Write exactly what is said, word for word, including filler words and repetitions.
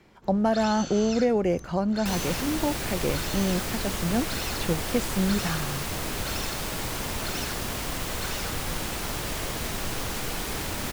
엄마랑 오래오래 건강하게 행복하게 음, 사셨으면 좋겠습니다.